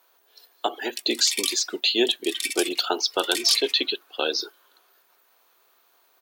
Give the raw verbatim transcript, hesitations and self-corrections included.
Am heftigsten diskutiert wird über die Transparenz der Ticketpreise.